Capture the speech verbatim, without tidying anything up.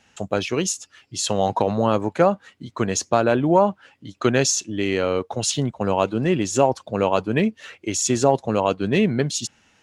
sont pas juristes, ils sont encore moins avocats, ils connaissent pas la loi, ils connaissent les euh, consignes qu'on leur a données, les ordres qu'on leur a donnés, et ces ordres qu'on leur a donnés, même si